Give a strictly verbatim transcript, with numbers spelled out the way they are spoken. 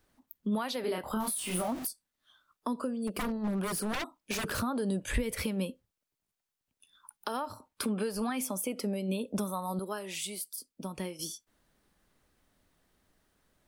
Moi, j'avais la croyance suivante. En communiquant mon besoin, je crains de ne plus être aimée. Or, ton besoin est censé te mener dans un endroit juste dans ta vie.